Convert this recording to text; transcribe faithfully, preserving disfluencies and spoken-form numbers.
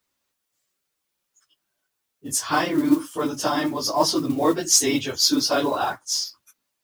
Its high roof for the time was also the morbid stage of suicidal acts.